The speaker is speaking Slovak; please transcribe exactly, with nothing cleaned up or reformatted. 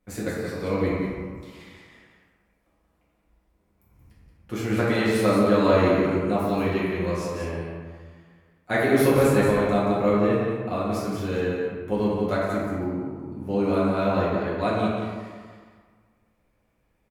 Asi takto sa to robí. Tuším, že také niečo sa udialo aj na Floride, keď vlastne, aj keď už to presne nepamätám popravde, ale myslím, že podobnú taktiku volila en há el aj v lani.